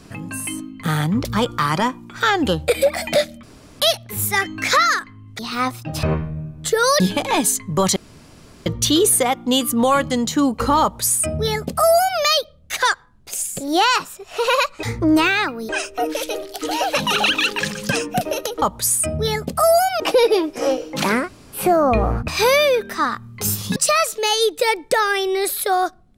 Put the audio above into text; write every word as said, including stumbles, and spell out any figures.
And I add a handle. It's a cup! We have two? Yes, but a tea set needs more than two cups. We'll all make cups. Yes. Now we... cups. We'll all... That's all. Two cups. Just made a dinosaur.